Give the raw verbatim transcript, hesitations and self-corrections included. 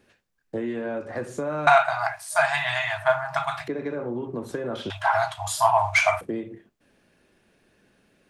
هي تحسها تحسها هي هي فاهم، انت كنت كده كده مضغوط نفسيا عشان الامتحانات والسهر ومش عارف ايه.